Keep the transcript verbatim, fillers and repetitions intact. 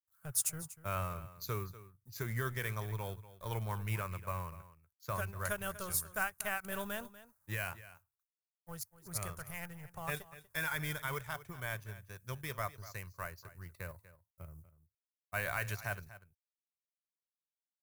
That's true. Um, so so you're getting a little a little more meat on the bone. Selling Cutting, cutting out those fat cat middlemen. Yeah. Always, always um, get their hand in your pocket. And, and, and I mean, I would have to imagine that they'll be about the same price at retail. Um, I, I just haven't